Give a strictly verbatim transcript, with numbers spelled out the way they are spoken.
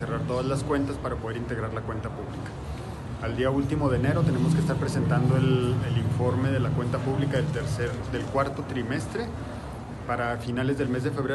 cerrar todas las cuentas para poder integrar la cuenta pública. Al día último de enero tenemos que estar presentando el, el informe de la cuenta pública del tercer, del cuarto trimestre. Para finales del mes de febrero